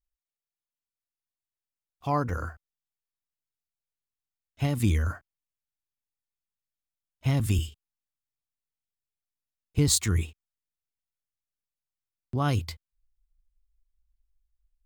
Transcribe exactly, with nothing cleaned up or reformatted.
harder, heavier, heavy, history, light,